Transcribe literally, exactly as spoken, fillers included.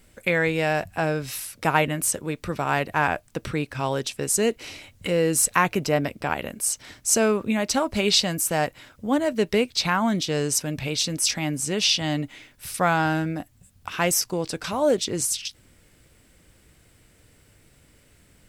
area of guidance that we provide at the pre-college visit is academic guidance. So, you know, I tell patients that one of the big challenges when patients transition from high school to college is